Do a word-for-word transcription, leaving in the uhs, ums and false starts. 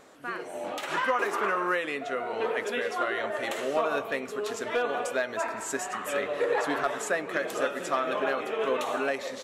The product's been a really enjoyable experience for our young people. One of the things which is important to them is consistency. So we've had the same coaches every time, they've been able to build a relationship